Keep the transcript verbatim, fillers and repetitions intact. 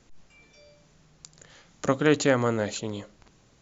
проклятие монахини